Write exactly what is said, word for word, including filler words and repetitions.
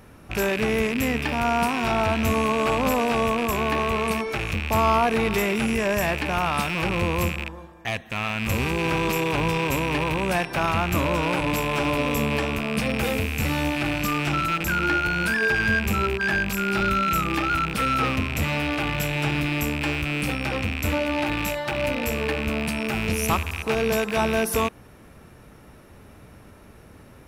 පාරිලෙය ඇතානෝ ඇතානෝ ඇතානෝ සක්වල ගල සො